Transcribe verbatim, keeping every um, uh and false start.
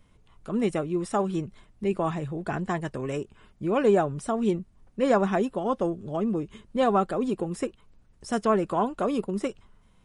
咁你就要修憲，呢個係好簡單嘅道理。如果你又唔修憲，你又喺嗰度曖昧，你又話九二共識，實在嚟講，九二共識